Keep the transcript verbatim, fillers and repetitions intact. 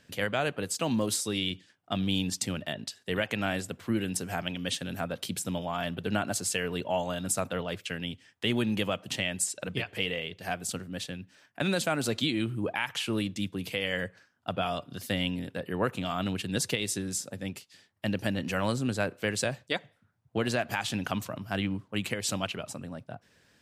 care about it, but it's still mostly a means to an end. They recognize the prudence of having a mission and how that keeps them aligned, but they're not necessarily all in. It's not their life journey. They wouldn't give up the chance at a big yeah. payday to have this sort of mission. And then there's founders like you who actually deeply care about the thing that you're working on, which in this case is, I think, independent journalism. Is that fair to say? Yeah. Where does that passion come from? How do you, why do you care so much about something like that?